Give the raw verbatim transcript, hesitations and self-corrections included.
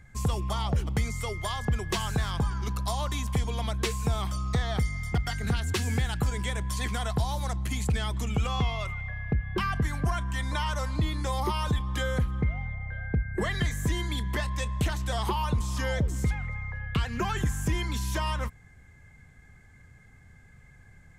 So wild, I've been so wild, it's been a while now. Look at all these people on my dick now. Yeah, back in high school, man, I couldn't get a bitch. Now they all want a piece now, good lord. I've been working, I don't need no holiday. When they see me back, they catch the Harlem shakes. I know you see me shining.